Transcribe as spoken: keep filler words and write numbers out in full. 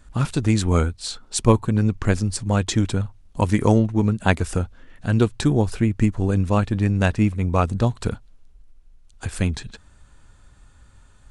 After these words, spoken in the presence of my tutor, of the old woman Agatha, and of two or three people invited in that evening by the doctor, I fainted.